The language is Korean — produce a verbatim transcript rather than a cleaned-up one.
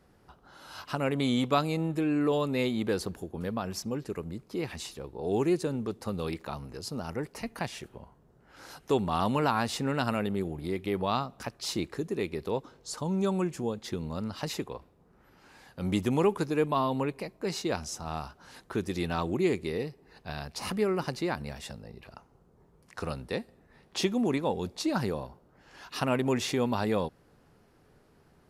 하나님이 이방인들로 내 입에서 복음의 말씀을 들어 믿게 하시려고 오래전부터 너희 가운데서 나를 택하시고 또 마음을 아시는 하나님이 우리에게와 같이 그들에게도 성령을 주어 증언하시고 믿음으로 그들의 마음을 깨끗이 하사 그들이나 우리에게 차별하지 아니하셨느니라. 그런데 지금 우리가 어찌하여 하나님을 시험하여